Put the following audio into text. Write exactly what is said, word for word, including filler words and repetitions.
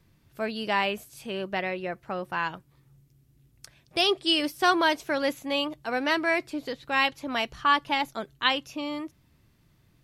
for you guys to better your profile. Thank you so much for listening. Remember to subscribe to my podcast on iTunes.